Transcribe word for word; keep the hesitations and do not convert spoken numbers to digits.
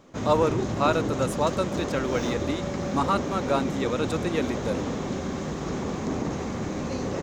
ಅವರು ಭಾರತದ ಸ್ವಾತಂತ್ರ್ಯ ಚಳವಳಿಯಲ್ಲಿ ಮಹಾತ್ಮ ಗಾಂಧಿಯವರ ಜೊತೆಯಲ್ಲಿದ್ದರು.